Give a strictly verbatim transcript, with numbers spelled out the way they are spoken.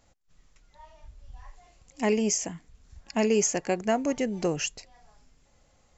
алиса алиса когда будет дождь